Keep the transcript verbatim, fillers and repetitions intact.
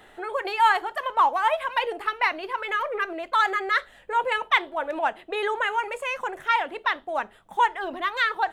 นู้นคนนี้เอ่ยเขาจะมาบอกว่าเอ้ยทำไมถึงทำแบบนี้ทำไมน้องถึงทำแบบนี้ตอนนั้นนะโรงพยาบาลปั่นป่วนไปหมดบีรู้ไหมว่าไม่ใช่คนไข้หรอกที่ปั่นป่วนคนอื่นพนักงานคน